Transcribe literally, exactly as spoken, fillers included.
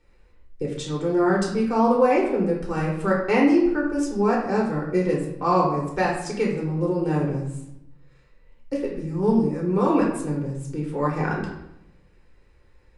If children are to be called away from their play for any purpose whatever, it is always best to give them a little notice, if it be only a moment's notice beforehand.